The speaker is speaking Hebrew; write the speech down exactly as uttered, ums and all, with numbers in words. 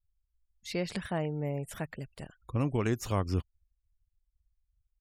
שיש לך עם יצחק קלפטר? קודם כל, יצחק זה